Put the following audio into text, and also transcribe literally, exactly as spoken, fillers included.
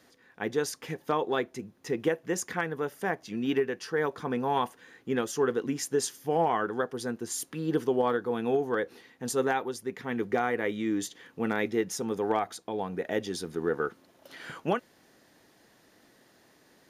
I just felt like to, to get this kind of effect, you needed a trail coming off, you know, sort of at least this far to represent the speed of the water going over it. And so that was the kind of guide I used when I did some of the rocks along the edges of the river. One